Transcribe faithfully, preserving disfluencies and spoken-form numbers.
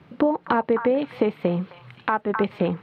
App C C, app C.